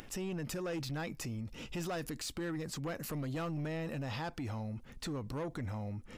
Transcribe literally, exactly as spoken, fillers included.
seeing until age nineteen, his life experience went from a young man in a happy home to a broken home,